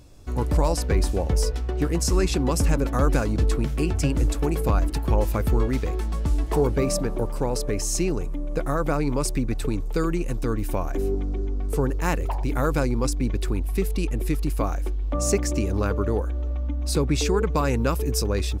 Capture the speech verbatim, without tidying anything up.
or crawl space walls, your installation must have an R value between eighteen and twenty-five to qualify for a rebate. For a basement or crawl space ceiling, the R value must be between thirty and thirty-five. For an attic, the R value must be between fifty and fifty-five, sixty in Labrador. So be sure to buy enough insulation